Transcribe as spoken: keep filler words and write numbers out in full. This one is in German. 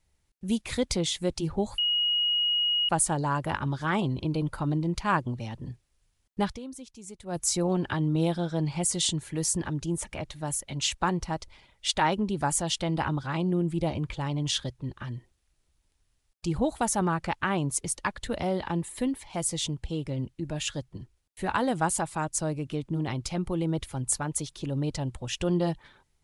Wie kritisch wird die Hochwasserlage am Rhein in den kommenden Tagen werden? Nachdem sich die Situation an mehreren hessischen Flüssen am Dienstag etwas entspannt hat, steigen die Wasserstände am Rhein nun wieder in kleinen Schritten an. Die Hochwassermarke eins ist aktuell an fünf hessischen Pegeln überschritten. Für alle Wasserfahrzeuge gilt nun ein Tempolimit von zwanzig Kilometern pro Stunde